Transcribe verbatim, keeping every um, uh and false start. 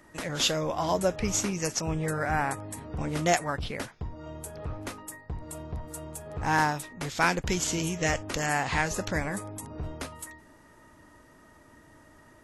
It'll show all the P Cs that's on your uh, on your network here. Uh, you find a P C that uh, has the printer.